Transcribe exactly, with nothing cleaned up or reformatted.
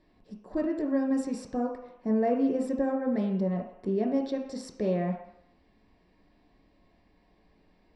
He quitted the room as he spoke, and Lady Isabel remained in it, the image of despair.